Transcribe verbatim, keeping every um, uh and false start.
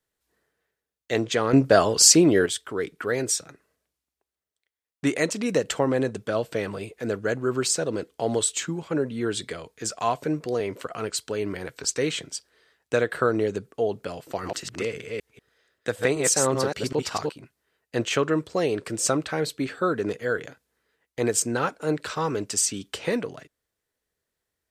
and John Bell Senior's great-grandson. The entity that tormented the Bell family and the Red River settlement almost two hundred years ago is often blamed for unexplained manifestations that occur near the old Bell farm today. The faint sounds of people talking and children playing can sometimes be heard in the area, and it's not uncommon to see candlelight